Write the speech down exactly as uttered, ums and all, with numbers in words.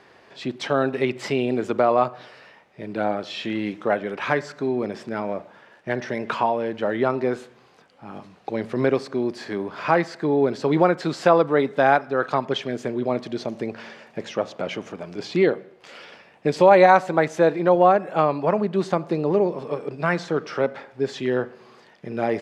She turned eighteen, Isabella, and uh, she graduated high school and is now uh, entering college. Our youngest, um, going from middle school to high school. And so we wanted to celebrate that, their accomplishments, and we wanted to do something extra special for them this year. And so I asked him, I said, you know what, um, why don't we do something, a little a nicer trip this year? And I